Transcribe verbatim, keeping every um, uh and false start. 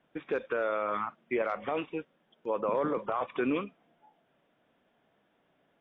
is that uh, there are dances for the whole of the afternoon.